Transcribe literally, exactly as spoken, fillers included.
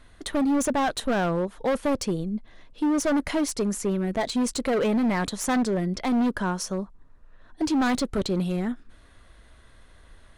When he was about twelve or thirteen, he was on a coasting steamer that used to go in and out of Sunderland and Newcastle, and he might have put in here.